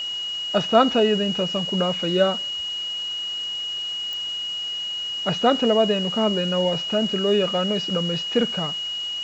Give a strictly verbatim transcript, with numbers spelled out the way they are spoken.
astaanta iyada intaasaan ku dhaafayaa astaanta labaad aynu ka hadlaynaa waa astaanta loo yaqaano isdhamaystirka